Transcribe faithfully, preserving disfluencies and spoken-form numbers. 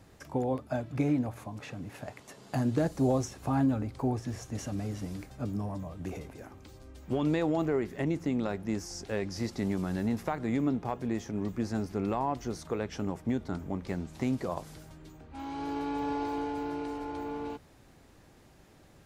called a gain of function effect. And that was finally causes this amazing abnormal behavior. One may wonder if anything like this exists in humans, and in fact the human population represents the largest collection of mutants one can think of.